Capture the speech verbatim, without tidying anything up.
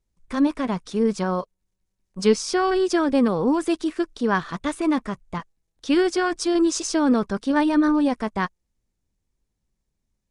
亀から休場。じゅっ勝以上での大関復帰は果たせなかった。休場中に師匠の常盤山親方。